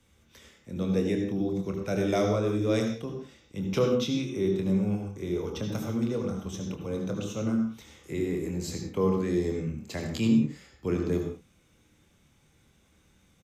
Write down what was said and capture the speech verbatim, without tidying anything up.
en donde ayer tuvo que cortar el agua debido a esto. En Chonchi eh, tenemos eh, ochenta familias, unas doscientas cuarenta personas eh, en el sector de Chanquín por el de